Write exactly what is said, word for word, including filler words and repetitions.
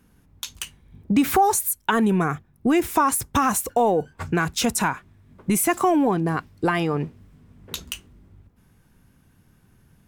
The first animal wey fast pass all na cheetah. The second one na lion.